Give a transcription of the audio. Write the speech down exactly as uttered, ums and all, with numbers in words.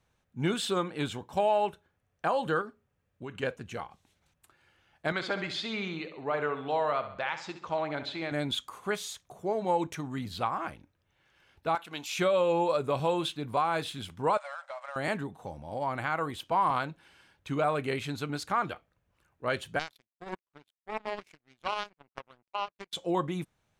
Newsom is recalled. Elder would get the job. M S N B C writer Laura Bassett calling on C N N's Chris Cuomo to resign. Documents show the host advised his brother, Governor Andrew Cuomo, on how to respond to allegations of misconduct. Writes Bassett, Chris Cuomo should resign from covering politics or be